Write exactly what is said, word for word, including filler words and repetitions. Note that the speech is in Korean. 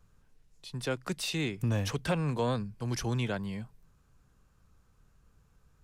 진짜 끝이 네. 좋다는 건 너무 좋은 일 아니에요?